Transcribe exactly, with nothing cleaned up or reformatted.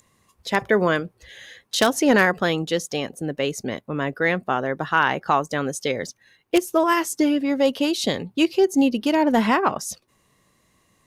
Chapter one. Chelsea and I are playing Just Dance in the basement when my grandfather, Bahai, calls down the stairs. It's the last day of your vacation. You kids need to get out of the house.